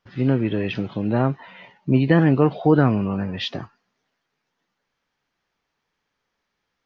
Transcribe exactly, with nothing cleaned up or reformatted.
اینو ویرایش میخوندم میدیدم انگار خودم اون رو نوشتم.